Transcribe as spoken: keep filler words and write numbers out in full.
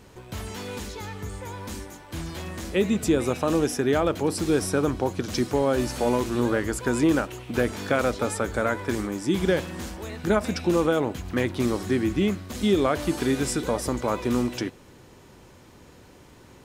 Edicija za fanove serijala posjeduje sedam poker čipova iz Fallout New Vegas kazina, dek karata sa karakterima iz igre, grafičku novelu Making of D V D i Lucky trideset osam Platinum čip.